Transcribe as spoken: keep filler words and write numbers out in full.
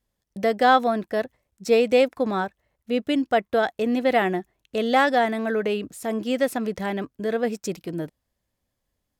ദഗാവോൻകർ, ജയ്ദേവ് കുമാർ, വിപിൻ പട്വ എന്നിവരാണ് എല്ലാ ഗാനങ്ങളുടെയും സംഗീതസംവിധാനം നിർവഹിച്ചിരിക്കുന്നത്.